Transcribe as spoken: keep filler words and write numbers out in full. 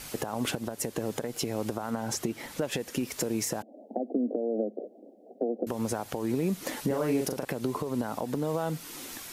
Je tá omša dvadsiateho tretieho decembra za všetkých, ktorí sa akýmkoľvek spôsobom zapojili. Ďalej je to taká duchovná obnova.